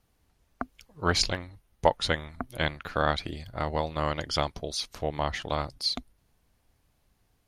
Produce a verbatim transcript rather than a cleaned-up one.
Wrestling, boxing, and karate are well-known examples for martial arts.